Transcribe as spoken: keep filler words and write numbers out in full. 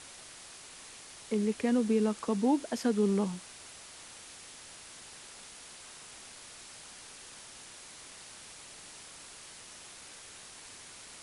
اللي كانوا بيلقبوه بأسد الله.